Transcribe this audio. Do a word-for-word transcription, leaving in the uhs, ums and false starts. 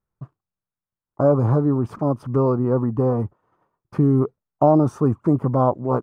I have a heavy responsibility every day to honestly think about what